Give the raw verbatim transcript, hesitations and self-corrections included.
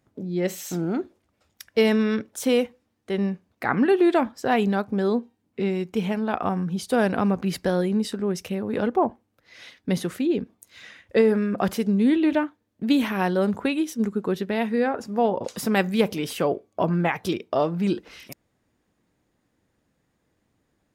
Yes. Mm. Øhm, til den gamle lytter, så er I nok med. Øh, det handler om historien om at blive spærret inde i Zoologisk Have i Aalborg med Sofie. Øhm, og til den nye lytter, vi har lavet en quickie, som du kan gå tilbage og høre, hvor, som er virkelig sjov og mærkelig og vild.